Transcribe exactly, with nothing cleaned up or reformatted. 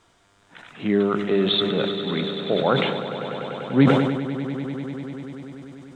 Here is the report. Report.